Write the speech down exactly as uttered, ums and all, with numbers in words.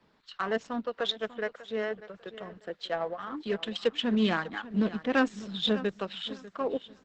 ale są to też refleksje dotyczące ciała i oczywiście przemijania. No i teraz, żeby to wszystko